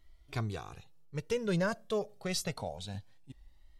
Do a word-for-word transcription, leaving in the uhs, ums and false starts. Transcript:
cambiare, mettendo in atto queste cose.